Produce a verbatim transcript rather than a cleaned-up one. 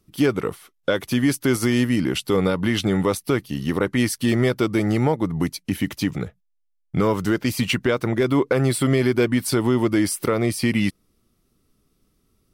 кедров, активисты заявили, что на Ближнем Востоке европейские методы не могут быть эффективны. Но в две тысячи пятом году они сумели добиться вывода из страны Сирии